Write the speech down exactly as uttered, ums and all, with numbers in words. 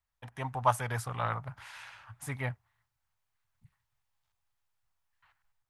el tiempo para hacer eso, la verdad. Así que